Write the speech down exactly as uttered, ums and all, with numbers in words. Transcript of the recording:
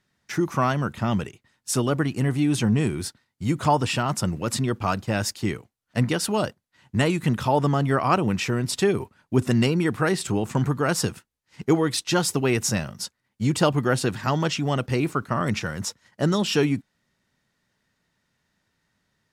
True crime or comedy, celebrity interviews or news, you call the shots on what's in your podcast queue. And guess what? Now you can call them on your auto insurance too with the Name Your Price tool from Progressive. It works just the way it sounds. You tell Progressive how much you want to pay for car insurance, and they'll show you.